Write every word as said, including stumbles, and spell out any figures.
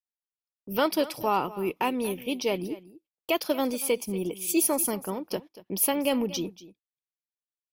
vingt-trois rue Amir Ridjali, quatre-vingt-dix-sept mille six cent cinquante M'Tsangamouji